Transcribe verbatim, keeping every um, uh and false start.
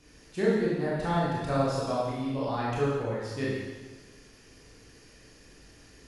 Jerry didn't have time to tell us about the Eagle Eye Turquoise, did he?